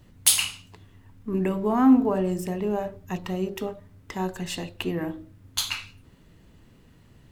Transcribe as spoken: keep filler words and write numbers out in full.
Mdogo wangu aliyezaliwa ataitwa Taka Shakira.